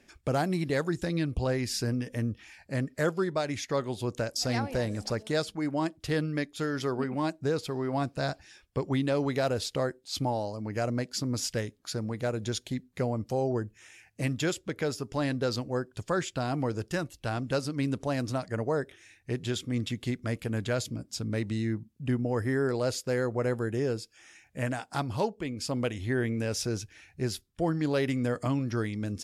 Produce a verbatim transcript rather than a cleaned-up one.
but I need everything in place. And, and, and everybody struggles with that same oh, thing. Yes. It's like, yes, we want ten mixers or we want this or we want that, but we know we got to start small and we got to make some mistakes and we got to just keep going forward. And just because the plan doesn't work the first time or the tenth time doesn't mean the plan's not going to work. It just means you keep making adjustments and maybe you do more here or less there, whatever it is. And I'm hoping somebody hearing this is, is formulating their own dream and,